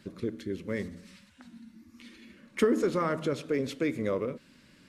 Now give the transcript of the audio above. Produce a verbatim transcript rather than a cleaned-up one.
clipped his wing. Truth, as I've just been speaking of it,